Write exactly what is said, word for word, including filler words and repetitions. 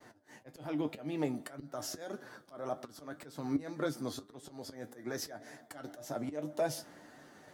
Esto es algo que a mí me encanta hacer. Para las personas que son miembros, nosotros somos en esta iglesia Cartas Abiertas.